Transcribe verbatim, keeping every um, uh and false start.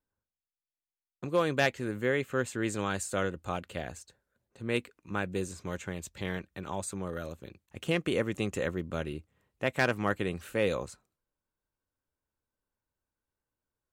I'm going back to the very first reason why I started a podcast, to make my business more transparent and also more relevant. I can't be everything to everybody. That kind of marketing fails.